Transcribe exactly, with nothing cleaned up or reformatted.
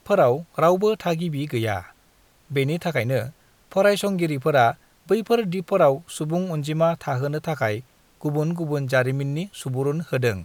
फोराव रावबो थागिबि गैया, बेनि थाखायनो फरायसंगिरिफोरा बैफोर दिपफोराव सुबुं अनजिमा थाहोनो थाखाय गुबुन गुबुन जारिमिननि सुबुरुन होदों।